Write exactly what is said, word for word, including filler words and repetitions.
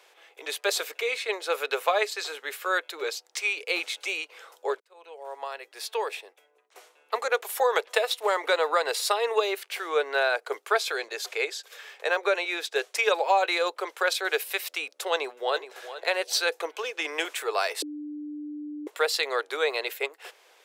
In the specifications of a device, this is referred to as T H D, or total harmonic distortion. I'm going to perform a test where I'm going to run a sine wave through a uh, compressor in this case. And I'm going to use the T L Audio compressor, the fifty twenty-one, and it's uh, completely neutralized. Pressing or doing anything.